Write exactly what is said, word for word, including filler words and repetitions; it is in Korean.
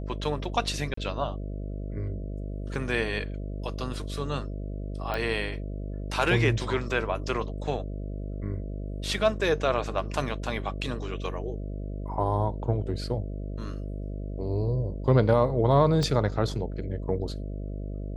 보통은 똑같이 생겼잖아. 음. 근데 어떤 숙소는 아예 다르게 두 군데를 만들어 놓고 음. 시간대에 따라서 남탕 여탕이 바뀌는 구조더라고. 아, 그런 것도 있어? 음. 오, 그러면 내가 원하는 시간에 갈 수는 없겠네, 그런 곳은.